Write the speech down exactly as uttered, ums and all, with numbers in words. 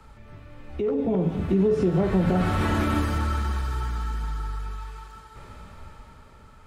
Eu conto e você vai contar?